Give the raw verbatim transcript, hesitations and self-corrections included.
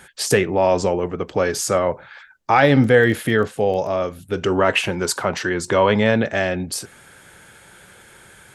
state laws all over the place. So I am very fearful of the direction this country is going in. And